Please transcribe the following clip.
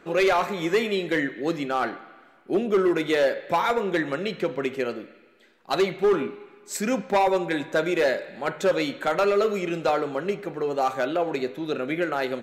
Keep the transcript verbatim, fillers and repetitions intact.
முறையாக இதை நீங்கள் ஓதினால் உங்களுடைய பாவங்கள் மன்னிக்கப்படுகிறது. அதைப்போல் சிறு பாவங்கள் தவிர மற்றவை கடலளவு இருந்தாலும் மன்னிக்கப்படுவதாக அல்லாஹ்வுடைய தூதர் நபிகள் நாயகம்